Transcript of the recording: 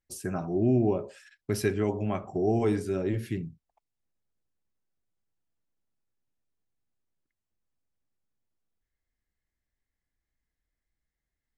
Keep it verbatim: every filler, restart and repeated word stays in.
você na rua? Você viu alguma coisa? Enfim.